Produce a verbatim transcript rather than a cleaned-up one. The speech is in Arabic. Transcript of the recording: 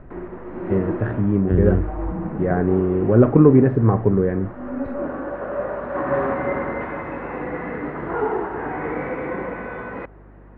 تخييم وكده يعني، ولا كله بيناسب مع كله يعني؟